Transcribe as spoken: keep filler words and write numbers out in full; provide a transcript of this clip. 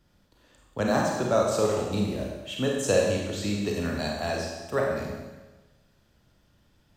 When asked about social media, Schmidt said he perceived the internet as threatening.